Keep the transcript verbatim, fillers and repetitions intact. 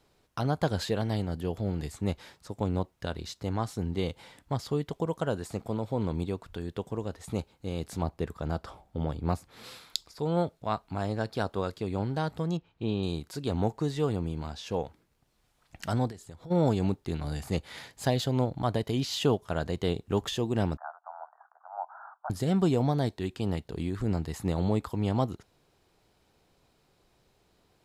あなたが知らないような情報もですね、そこに載ったりしてますんで、まあそういうところからですね、この本の魅力というところがですね、えー、詰まってるかなと思います。その前書き、後書きを読んだ後に、えー、次は目次を読みましょう。あのですね、本を読むっていうのはですね、最初の、まあ大体いっ章から大体ろく章ぐらいまであると思うんですけども、まあ、全部読まないといけないというふうなですね、思い込みはまず